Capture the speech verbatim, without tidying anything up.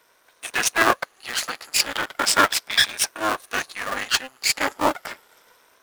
It is now usually considered a subspecies of the Eurasian skatelock.